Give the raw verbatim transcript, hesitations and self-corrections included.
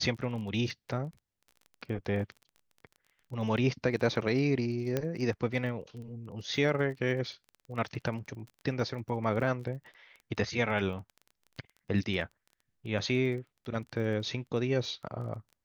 siempre un humorista que te, un humorista que te hace reír y, eh, y después viene un, un cierre que es un artista mucho, tiende a ser un poco más grande y te cierra el, el día. Y así durante cinco días, ah,